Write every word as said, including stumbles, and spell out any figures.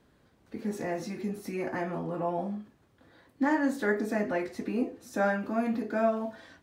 because as you can see, I'm a little not as dark as I'd like to be. So I'm going to go